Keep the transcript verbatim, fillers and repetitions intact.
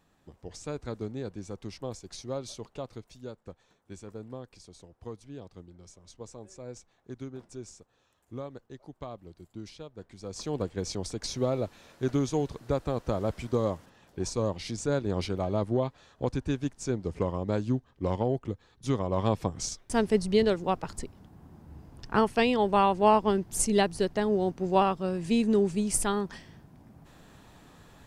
pour s'être adonné à des attouchements sexuels sur quatre fillettes, des événements qui se sont produits entre mille neuf cent soixante-seize et deux mille dix. L'homme est coupable de deux chefs d'accusation d'agression sexuelle et deux autres d'attentat à la pudeur. Les sœurs Gisèle et Angela Lavoie ont été victimes de Florent Mailloux, leur oncle, durant leur enfance. Ça me fait du bien de le voir partir. Enfin, on va avoir un petit laps de temps où on va pouvoir vivre nos vies sans